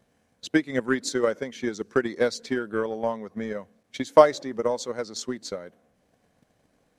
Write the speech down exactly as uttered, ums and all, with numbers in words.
Speaking of Ritsu, I think she is a pretty S-tier girl along with Mio. She's feisty, but also has a sweet side.